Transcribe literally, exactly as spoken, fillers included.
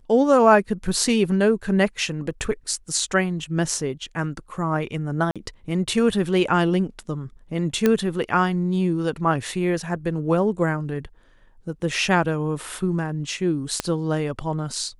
Although I could perceive no connection betwixt the strange message and the cry in the night, intuitively I linked them. Intuitively I knew that my fears had been well grounded, that the shadow of Fu Manchu still lay upon us.